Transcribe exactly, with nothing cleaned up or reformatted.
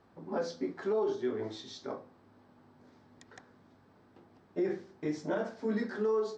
must be closed during systole. If it's not fully closed,